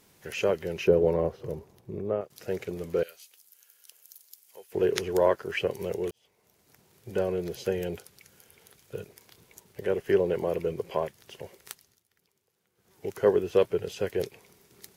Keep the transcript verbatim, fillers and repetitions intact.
The shotgun shell went off, so I'm not thinking the best. Hopefully it was a rock or something that was down in the sand. But I got a feeling it might have been the pot. So we'll cover this up in a second